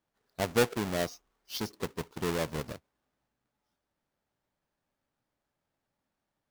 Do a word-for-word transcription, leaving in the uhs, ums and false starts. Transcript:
A wokół nas wszystko pokryła woda.